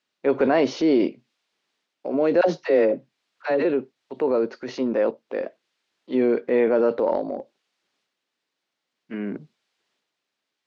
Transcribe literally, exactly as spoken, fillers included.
良くないし、思い出して帰れることが美しいんだよっていう映画だとは思う。うん。